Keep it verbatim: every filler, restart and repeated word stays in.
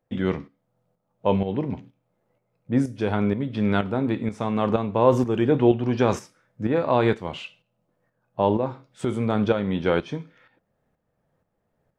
diyorum. Ama olur mu? Biz cehennemi cinlerden ve insanlardan bazılarıyla dolduracağız diye ayet var. Allah sözünden caymayacağı için